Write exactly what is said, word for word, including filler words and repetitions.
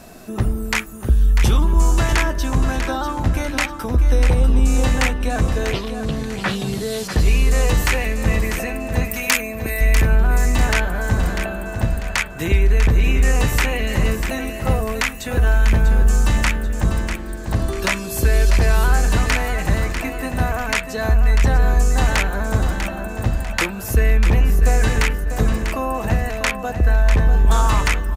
झूमूं मैं नाचूं मैं गाऊं के लिखूं तेरे लिए मैं क्या करूं। धीरे धीरे से मेरी जिंदगी में आना, धीरे धीरे से दिल को चुराना। तुमसे प्यार हमें है कितना जाने जाना, तुमसे मिलकर तुमको है बताना।